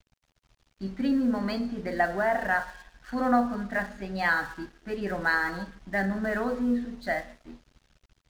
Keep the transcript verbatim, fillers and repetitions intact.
I primi momenti della guerra furono contrassegnati per i Romani da numerosi insuccessi.